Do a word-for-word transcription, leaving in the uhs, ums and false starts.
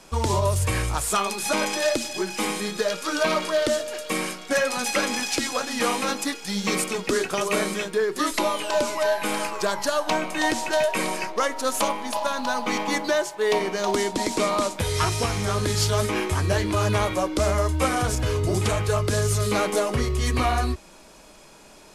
to us. A psalms a day will keep the devil away. Parents and the tree when the young and titty used to break. Cause when the devil come their way, Jaja will be there. Righteous up his stand and wickedness fade away. Because I'm on a mission and I man have a purpose. Who Jaja bless not a wicked man.